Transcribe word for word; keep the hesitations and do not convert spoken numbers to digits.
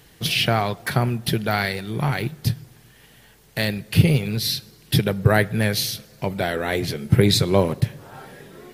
shall come to thy light, and kings to the brightness of thy rising. Praise the Lord.